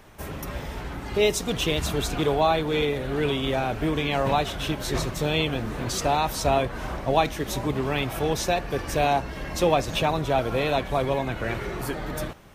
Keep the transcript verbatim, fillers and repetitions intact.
Yeah, it's a good chance for us to get away. We're really uh, building our relationships as a team and, and staff, so away trips are good to reinforce that, but uh, it's always a challenge over there. They play well on that ground. Is it,